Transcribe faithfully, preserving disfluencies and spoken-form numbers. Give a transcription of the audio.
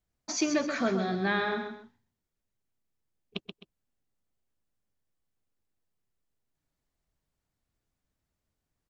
新的可能啊。